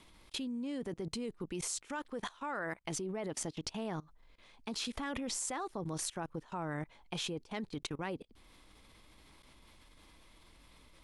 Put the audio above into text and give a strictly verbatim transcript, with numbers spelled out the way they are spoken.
She knew that the Duke would be struck with horror as he read of such a tale, and she found herself almost struck with horror as she attempted to write it.